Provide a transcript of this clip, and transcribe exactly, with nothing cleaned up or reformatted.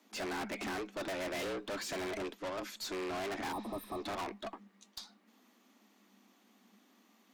International bekannt wurde Revell durch seinen Entwurf zum neuen Rathaus von Toronto.